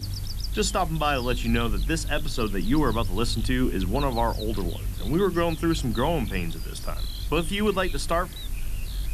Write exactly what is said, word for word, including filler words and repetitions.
Just stopping by to let you know that this episode that you are about to listen to is one of our older ones, and we were going through some growing pains at this time. But if you would like to start